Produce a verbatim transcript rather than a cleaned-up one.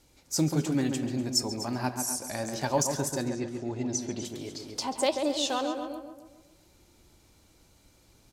zum Kulturmanagement hingezogen? Wann hat es äh, sich herauskristallisiert, wohin es für dich geht? Tatsächlich schon